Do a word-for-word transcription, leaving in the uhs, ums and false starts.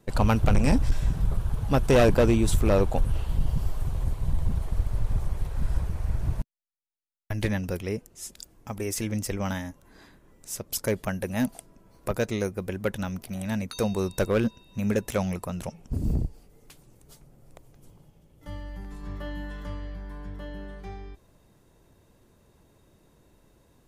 Comment பண்ணுங்கள், மற்ற யாருக்காவது யூஸ்ஃபுல்லாக இருக்கும். நன்றி நண்பர்களே. அப்படியே செல்வின் செல்வானை சப்ஸ்கிரைப் பண்ணிட்டுங்க. பக்கத்தில் இருக்க பெல் பட்டன் அமைக்கினீங்கன்னா நித்தம் போது தகவல் நிமிடத்தில் உங்களுக்கு வந்துடும்.